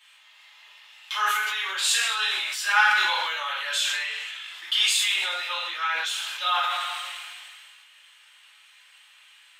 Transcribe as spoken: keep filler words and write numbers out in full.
Perfectly, we're simulating exactly what went on yesterday. The geese feeding on the hill behind us with the duck.